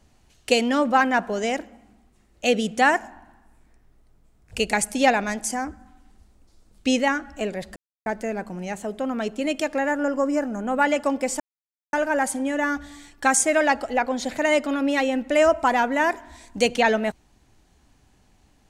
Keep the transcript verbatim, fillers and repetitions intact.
que no van a poder evitar que Castilla-La Mancha pida el rescate de la comunidad autónoma. Y tiene que aclararlo el Gobierno. No vale con que salga la señora Casero, la, la consejera de Economía y Empleo, para hablar de que a lo mejor